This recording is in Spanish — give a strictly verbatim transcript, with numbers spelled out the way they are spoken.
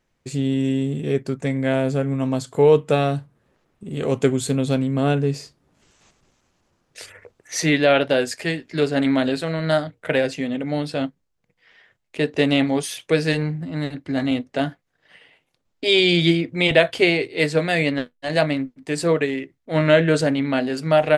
Si eh, tú tengas alguna mascota y- o te gusten los animales. Sí, la verdad es que los animales son una creación hermosa que tenemos pues en, en el planeta. Y mira que eso me viene a la mente sobre uno de los animales más